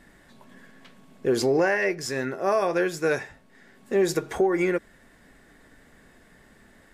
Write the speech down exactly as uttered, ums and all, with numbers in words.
There's legs, and oh, there's the there's the poor unit.